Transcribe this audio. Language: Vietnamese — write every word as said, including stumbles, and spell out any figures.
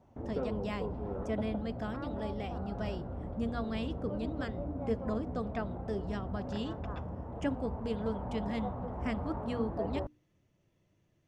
thời gian dài, cho nên mới có những lời lẽ như vậy. Nhưng ông ấy cũng nhấn mạnh tuyệt đối tôn trọng tự do báo chí. Trong cuộc biện luận truyền hình, Hàn Quốc-Du cũng nhắc